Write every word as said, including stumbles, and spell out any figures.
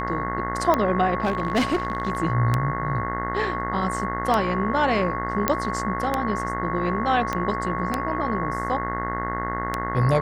천 얼마에 팔던데? 웃기지? 아 진짜 옛날에 군것질 진짜 많이 했었어. 너 옛날 군것질 뭐 생각나는 거 있어? 옛날